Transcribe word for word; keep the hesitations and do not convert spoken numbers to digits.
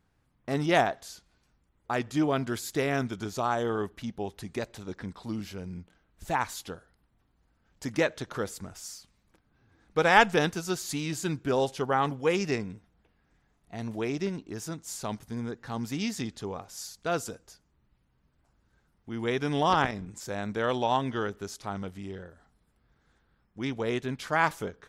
And yet, I do understand the desire of people to get to the conclusion faster, to get to Christmas. But Advent is a season built around waiting. And waiting isn't something that comes easy to us, does it? We wait in lines, and they're longer at this time of year. We wait in traffic